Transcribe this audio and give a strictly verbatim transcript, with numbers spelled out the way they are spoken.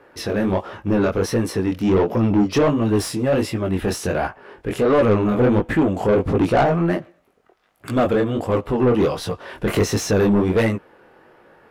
Saremo nella presenza di Dio quando il giorno del Signore si manifesterà, perché allora non avremo più un corpo di carne, ma avremo un corpo glorioso, perché se saremo viventi